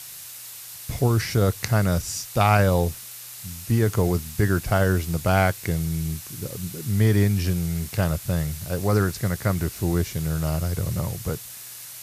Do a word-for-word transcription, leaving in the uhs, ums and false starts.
Porsche kind of style vehicle with bigger tires in the back and mid-engine kind of thing. Whether it's going to come to fruition or not, I don't know. But